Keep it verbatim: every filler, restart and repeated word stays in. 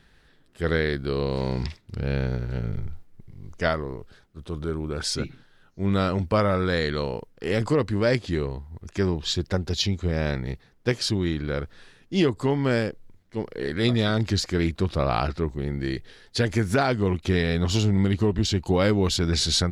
credo, eh, caro dottor De Rudas, sì. una, un parallelo, è ancora più vecchio, credo settantacinque anni, Tex Willer. Io come, come lei ne ha anche scritto, tra l'altro, quindi c'è anche Zagor che non so se non mi ricordo più se è coevo o se è del sessanta